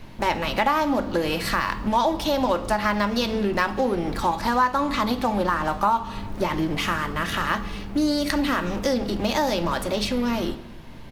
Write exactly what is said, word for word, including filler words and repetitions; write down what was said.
แบบไหนก็ได้หมดเลยค่ะหมอโอเคหมดจะทานน้ำเย็นหรือน้ำอุ่นขอแค่ว่าต้องทานให้ตรงเวลาแล้วก็อย่าลืมทานนะคะมีคำถามอื่นอีกไหมเอ่ยหมอจะได้ช่วย